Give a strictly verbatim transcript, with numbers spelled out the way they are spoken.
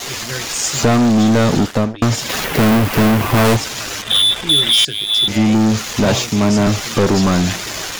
Sang Nila Utami Kang Kang House Zulu Lakshmana Perumal.